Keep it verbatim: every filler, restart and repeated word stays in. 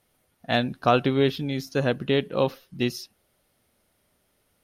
And cultivation is the habitat of this.